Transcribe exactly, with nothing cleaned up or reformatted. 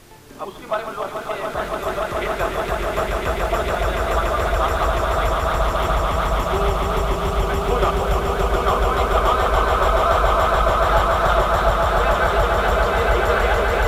अब उसके बारे में